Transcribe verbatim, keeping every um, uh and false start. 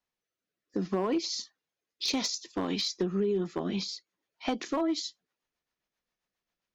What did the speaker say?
The voice? Chest voice, the real voice. Head voice?